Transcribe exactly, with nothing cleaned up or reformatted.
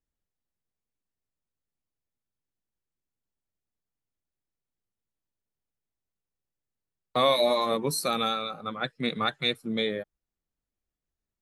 اه اه آه، بص انا انا معاك مي- معاك مية في المية يعني.